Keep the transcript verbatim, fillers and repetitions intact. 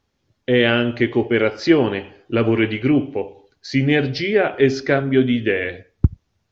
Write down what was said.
È anche cooperazione, lavoro di gruppo, sinergia e scambio di idee.